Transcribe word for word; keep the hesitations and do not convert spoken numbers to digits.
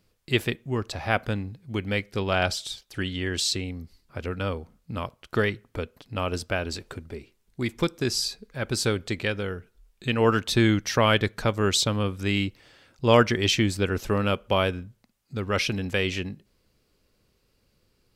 if it were to happen, would make the last three years seem, I don't know, not great, but not as bad as it could be. We've put this episode together in order to try to cover some of the larger issues that are thrown up by the Russian invasion